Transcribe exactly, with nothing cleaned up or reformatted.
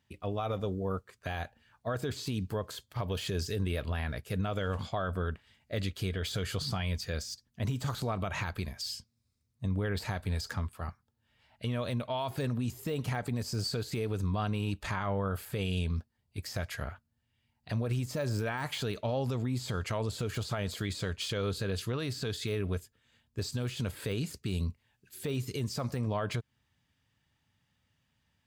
a lot of the work that Arthur C. Brooks publishes in The Atlantic, another Harvard educator, social scientist. And he talks a lot about happiness and where does happiness come from? And, you know, and often we think happiness is associated with money, power, fame, et cetera. And what he says is that actually all the research, all the social science research shows that it's really associated with this notion of faith, being faith in something larger.